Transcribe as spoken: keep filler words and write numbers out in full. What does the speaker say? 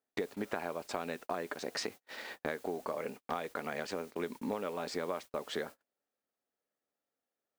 että mitä he ovat saaneet aikaiseksi kuukauden aikana, ja sieltä tuli monenlaisia vastauksia.